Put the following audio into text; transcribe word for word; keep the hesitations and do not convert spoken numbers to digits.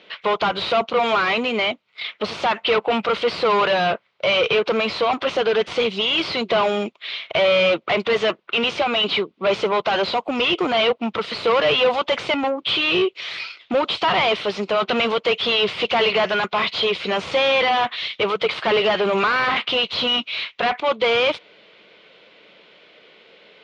voltado só para online, né? Você sabe que eu, como professora, é, eu também sou uma prestadora de serviço, então é, a empresa inicialmente vai ser voltada só comigo, né? Eu como professora, e eu vou ter que ser multi, multitarefas. Então eu também vou ter que ficar ligada na parte financeira, eu vou ter que ficar ligada no marketing, para poder